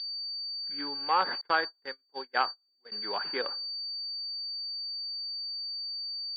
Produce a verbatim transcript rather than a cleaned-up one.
You must try Tempoyak when you are here.